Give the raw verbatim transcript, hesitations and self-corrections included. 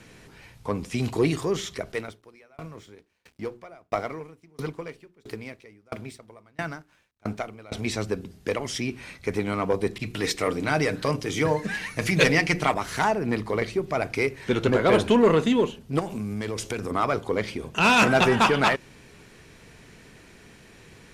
con cinco hijos que apenas podía darnos. Eh, yo para pagar los recibos del colegio pues tenía que ayudar misa por la mañana, cantarme las misas de Perosi, que tenía una voz de tiple extraordinaria. Entonces yo, en fin, tenía que trabajar en el colegio para que... ¿Pero te pagabas per... tú los recibos? No, me los perdonaba el colegio. Ah. En atención a él.